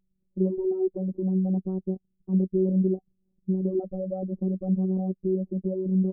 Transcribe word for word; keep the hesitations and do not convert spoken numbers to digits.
ரொம்ப நாள் கழிச்சு நண்பனை பார்த்தேன். அந்த பேருந்துல நடுவில் பழுதாகி சரி பண்ற வர பேசிட்டே இருந்தோம்.